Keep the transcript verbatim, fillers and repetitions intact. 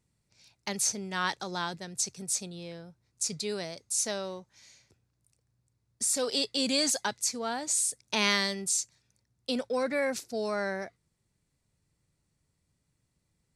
and to not allow them to continue to do it. So, so it, it is up to us. And in order for